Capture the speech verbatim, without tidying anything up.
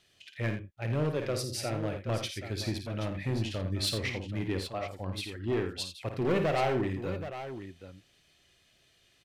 And I know that doesn't sound like much because he's been unhinged on these social media platforms for years, but the way that I read them